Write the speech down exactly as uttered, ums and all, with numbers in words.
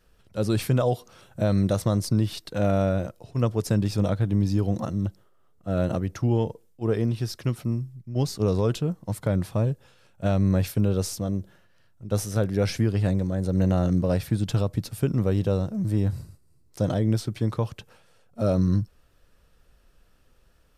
Also ich finde auch, ähm, dass man es nicht äh, hundertprozentig so eine Akademisierung an äh, ein Abitur oder ähnliches knüpfen muss oder sollte, auf keinen Fall. Ähm, ich finde, dass man, das ist halt wieder schwierig, einen gemeinsamen Nenner im Bereich Physiotherapie zu finden, weil jeder irgendwie sein eigenes Süppchen kocht. Ähm,